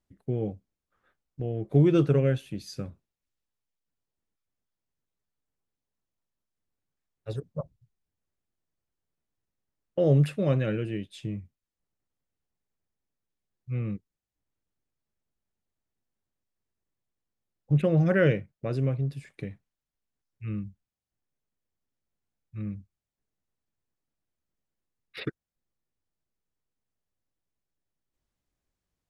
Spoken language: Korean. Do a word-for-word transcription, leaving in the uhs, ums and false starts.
있고 뭐 고기도 들어갈 수 있어. 아주 어 엄청 많이 알려져 있지. 음 엄청 화려해. 마지막 힌트 줄게. 음 음.